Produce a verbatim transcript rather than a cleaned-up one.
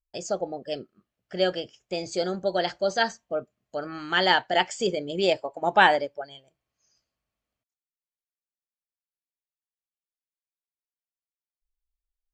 eso como que creo que tensionó un poco las cosas por, por mala praxis de mis viejos, como padres, ponele.